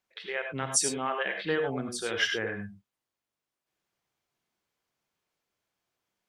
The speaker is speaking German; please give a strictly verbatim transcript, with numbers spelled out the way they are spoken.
erklärt, nationale Erklärungen zu erstellen.